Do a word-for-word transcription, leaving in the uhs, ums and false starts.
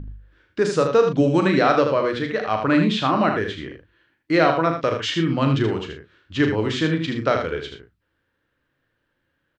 તે સતત ગોગોને યાદ અપાવે છે કે આપણે અહીં શા માટે છીએ. એ આપણા તર્કશીલ મન જેવો છે, જે ભવિષ્યની ચિંતા કરે છે.